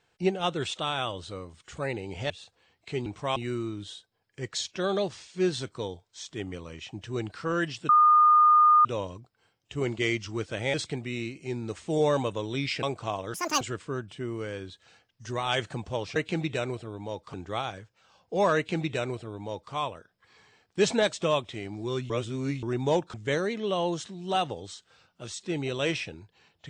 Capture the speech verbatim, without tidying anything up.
In other styles of training, can you use external physical stimulation to encourage the dog to engage with the hand. This can be in the form of a leash and collar, sometimes referred to as drive compulsion. It can be done with a remote drive, or it can be done with a remote collar. This next dog team will use remote very low levels of stimulation to